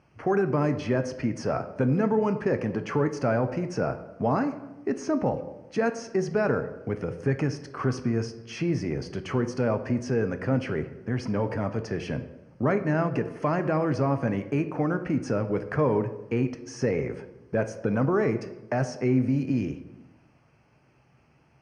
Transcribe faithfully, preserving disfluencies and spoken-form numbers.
Ported by Jets Pizza, the number one pick in Detroit-style pizza. Why? It's simple. Jets is better. With the thickest, crispiest, cheesiest Detroit-style pizza in the country, there's no competition. Right now, get five dollars off any eight-corner pizza with code eight save. That's the number eight, S A V E.